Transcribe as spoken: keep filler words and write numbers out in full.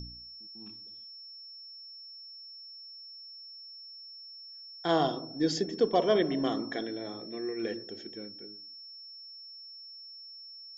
Ah, ne ho sentito parlare, mi manca, nella- non l'ho letto effettivamente.